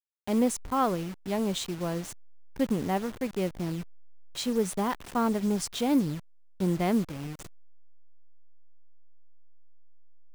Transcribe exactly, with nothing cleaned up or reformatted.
And Miss Polly, young as she was, couldn't never forgive him. She was that fond of Miss Jenny in them days.